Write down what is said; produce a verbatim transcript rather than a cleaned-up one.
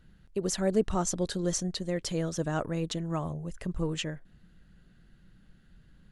It was hardly possible to listen to their tales of outrage and wrong with composure.